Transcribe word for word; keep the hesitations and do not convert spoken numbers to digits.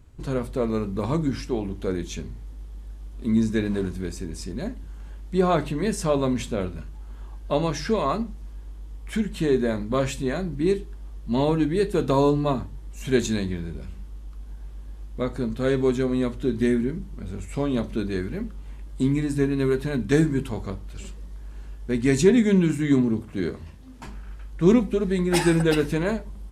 taraftarları daha güçlü oldukları için İngilizlerin devleti vesilesiyle bir hakimiyet sağlamışlardı. Ama şu an Türkiye'den başlayan bir mağlubiyet ve dağılma sürecine girdiler. Bakın Tayyip Hocam'ın yaptığı devrim, mesela son yaptığı devrim, İngilizlerin devletine dev bir tokattır. Ve geceli gündüzlü yumrukluyor. Durup durup İngilizlerin devletine